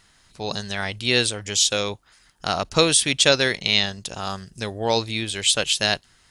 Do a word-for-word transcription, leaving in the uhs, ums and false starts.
and their ideas are just so uh, opposed to each other, and um, their worldviews are such that